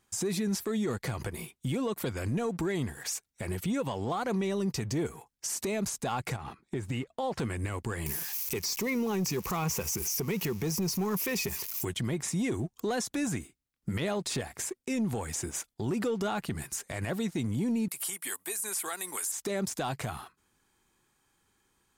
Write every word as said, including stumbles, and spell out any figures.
Decisions for your company. You look for the no-brainers. And if you have a lot of mailing to do, Stamps dot com is the ultimate no-brainer. It streamlines your processes to make your business more efficient, which makes you less busy. Mail checks, invoices, legal documents, and everything you need to keep your business running with Stamps dot com.